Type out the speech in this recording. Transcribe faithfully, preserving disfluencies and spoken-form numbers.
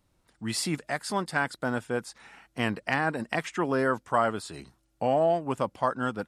receive excellent tax benefits, and add an extra layer of privacy, all with a partner that